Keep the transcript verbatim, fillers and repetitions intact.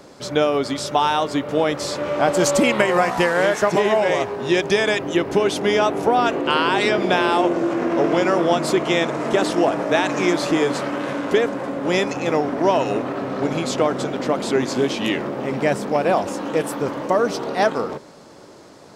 Knows, he smiles, he points. That's his teammate right there, Eric Almirola. You did it. You pushed me up front. I am now a winner once again. Guess what? That is his fifth win in a row when he starts in the Truck Series this year. And guess what else? It's the first ever